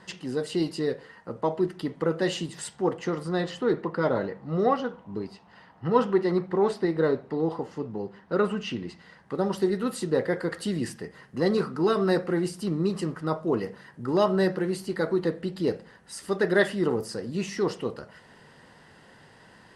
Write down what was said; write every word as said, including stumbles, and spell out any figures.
За все эти попытки протащить в спорт черт знает что и покарали. Может быть. Может быть, они просто играют плохо в футбол. Разучились. Потому что ведут себя как активисты. Для них главное провести митинг на поле. Главное провести какой-то пикет. Сфотографироваться. Еще что-то.